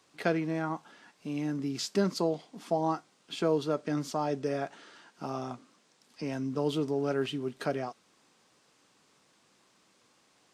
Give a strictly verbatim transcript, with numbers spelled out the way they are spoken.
cutting out, and the stencil font shows up inside that, uh, and those are the letters you would cut out.